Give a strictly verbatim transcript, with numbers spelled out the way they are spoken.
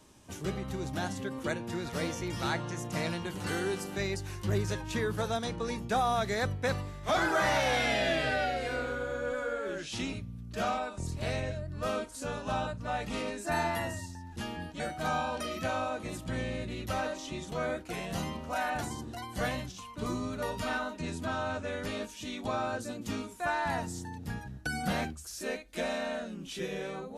Tribute to his master, credit to his race, he wagged his tail and defer his face. Raise a cheer for the Maple Leaf Dog, hip hip hooray! Your sheepdog's head looks a lot like his ass. Your collie dog is pretty, but she's working class. French poodle mount his mother if she wasn't too fast. Mexican Chihuahua.